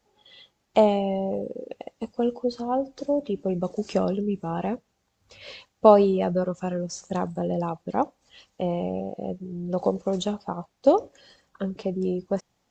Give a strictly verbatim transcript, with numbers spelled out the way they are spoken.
e, e qualcos'altro, tipo il bakuchiol, mi pare. Poi adoro fare lo scrub alle labbra, e lo compro già fatto, anche di questo.